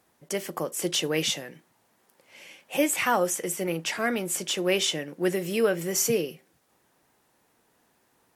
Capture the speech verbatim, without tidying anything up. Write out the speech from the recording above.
difficult situation. His house is in a charming situation with a view of the sea.